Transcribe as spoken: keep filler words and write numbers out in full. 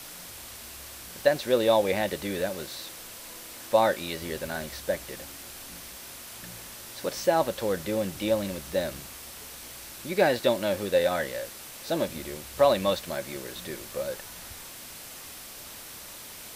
But that's really all we had to do. That was far easier than I expected. So what's Salvatore doing dealing with them? You guys don't know who they are yet. Some of you do. Probably most of my viewers do, but